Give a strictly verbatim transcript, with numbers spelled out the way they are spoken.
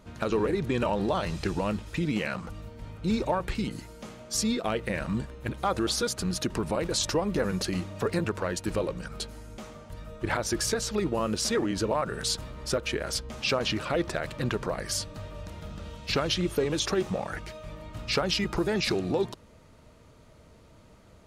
has already been online to run P D M, E R P, C I M, and other systems to provide a strong guarantee for enterprise development. It has successfully won a series of honors, such as Shaanxi High-Tech Enterprise, Shaanxi Famous Trademark, Shaanxi Provincial Local